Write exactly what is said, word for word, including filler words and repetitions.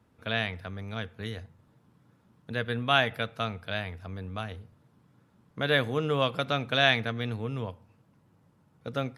แกล้งทำเป็นง่อยเปรี้ยไม่ได้เป็นใบ้ก็ต้องแกล้งทำเป็นใบ้ไม่ได้หูหนวกก็ต้องแกล้งทำเป็นหูหนวกก็ต้อง